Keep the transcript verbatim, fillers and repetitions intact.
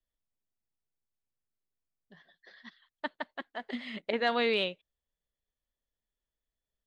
Está muy bien.